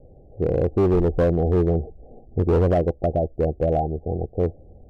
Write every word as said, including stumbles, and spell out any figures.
se siviili toimii hyvin, niin kyllä se vaikuttaa kaikkien pelaamiseen. Et se